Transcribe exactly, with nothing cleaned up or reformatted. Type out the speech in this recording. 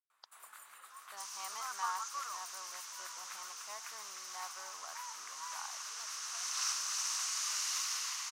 The Hammett mask is never lifted. The Hammett character never lets you inside.